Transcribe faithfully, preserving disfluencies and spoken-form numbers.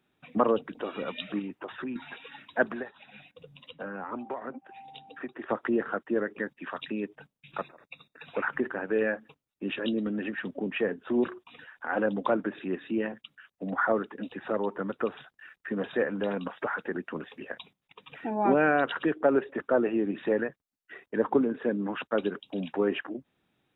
مرت بتصويت أبله عن بعد في اتفاقية خطيرة كانت اتفاقية قطر. والحقيقة هذا يجعلني ما نجمش نكون شاهد زور على مقالبة سياسية ومحاولة انتصار وتمتع في مسائل لا مصلحة لتونس بها. والحقيقة الاستقالة هي رسالة إلى كل إنسان مش قادر يقوم بواجبه